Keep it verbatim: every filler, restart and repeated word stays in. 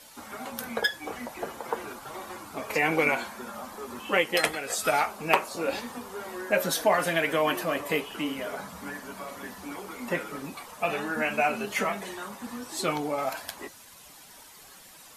Okay, I'm gonna, right there I'm gonna stop, and that's uh, that's as far as I'm gonna go until I take the, uh, take the other rear end out of the truck. So, uh,